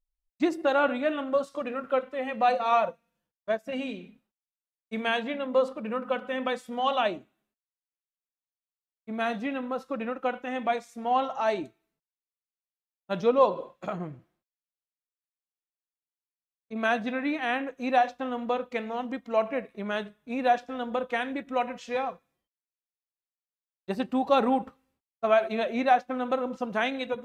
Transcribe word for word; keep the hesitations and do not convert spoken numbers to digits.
जिस तरह real numbers को डिनोट करते हैं बाय आर, वैसे ही इमेजिनरी नंबर्स को डिनोट करते हैं by small I. Imaginary numbers को डिनोट करते हैं बाय स्मॉल आई। जो लोग imaginary and irrational number cannot be plotted, irrational number can be plotted Shreya. जैसे टू का रूट, irrational number हम समझाएंगे तो